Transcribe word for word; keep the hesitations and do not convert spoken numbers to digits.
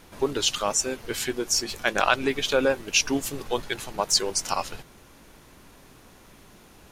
Bundesstraße befindet sich eine Anlegestelle mit Stufen und Informationstafel.